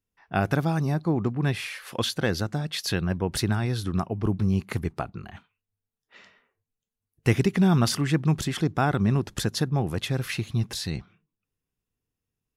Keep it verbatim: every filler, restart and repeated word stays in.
A trvá nějakou dobu, než v ostré zatáčce nebo při nájezdu na obrubník vypadne. Tehdy k nám na služebnu přišli pár minut před sedmou večer všichni tři.